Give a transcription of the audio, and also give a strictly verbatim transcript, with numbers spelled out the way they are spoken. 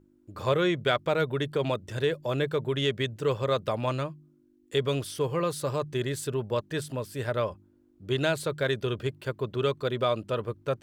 ଘରୋଇ ବ୍ୟାପାରଗୁଡ଼ିକ ମଧ୍ୟରେ ଅନେକଗୁଡ଼ିଏ ବିଦ୍ରୋହର ଦମନ ଏବଂ ଷୋହଳଶହ ତିରିଶ ରୁ ବତିଶ ମସିହାର ବିନାଶକାରୀ ଦୁର୍ଭିକ୍ଷକୁ ଦୂର କରିବା ଅନ୍ତର୍ଭୁକ୍ତ ଥିଲା ।